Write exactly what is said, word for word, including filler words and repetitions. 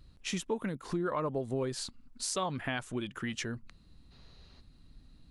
She spoke in a clear, audible voice, some half-witted creature.